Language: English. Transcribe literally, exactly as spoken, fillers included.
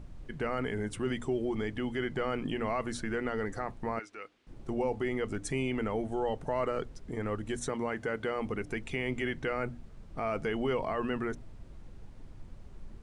it done, and it's really cool when they do get it done. You know, obviously they're not going to compromise the, the well-being of the team and the overall product, you know, to get something like that done. But if they can get it done, uh, they will. I remember the